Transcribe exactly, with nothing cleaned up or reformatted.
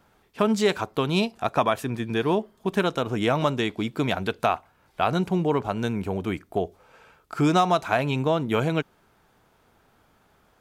현지에 갔더니 아까 말씀드린 대로 호텔에 따라서 예약만 돼 있고 입금이 안 됐다라는 통보를 받는 경우도 있고, 그나마 다행인 건 여행을